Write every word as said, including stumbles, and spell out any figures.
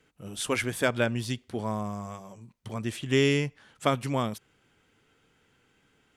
Euh, soit je vais faire de la musique pour un, pour un défilé. Enfin, du moins,